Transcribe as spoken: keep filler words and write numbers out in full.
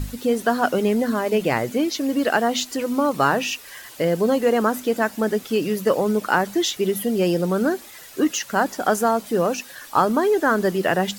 bir kez daha önemli hale geldi. Şimdi bir araştırma var. Buna göre maske takmadaki yüzde onluk artış virüsün yayılımını üç kat azaltıyor. Almanya'dan da bir araştırma